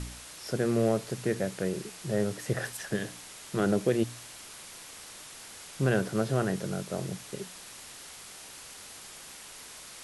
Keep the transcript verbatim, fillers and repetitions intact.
それも終わっちゃってるから、やっぱり大学生活まあ残りまでは楽しまないとなとは思って。